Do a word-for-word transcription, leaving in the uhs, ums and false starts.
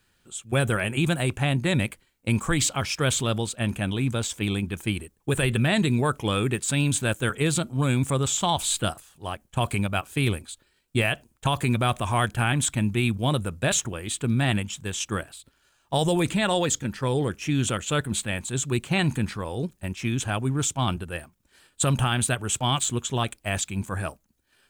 weather, and even a pandemic increase our stress levels and can leave us feeling defeated. With a demanding workload, it seems that there isn't room for the soft stuff, like talking about feelings. Yet, talking about the hard times can be one of the best ways to manage this stress. Although we can't always control or choose our circumstances, we can control and choose how we respond to them. Sometimes that response looks like asking for help.